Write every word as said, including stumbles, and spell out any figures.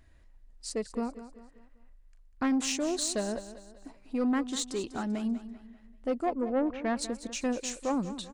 said Gluck. "I am sure, sir, your majesty, I mean, they got the water out of the church front,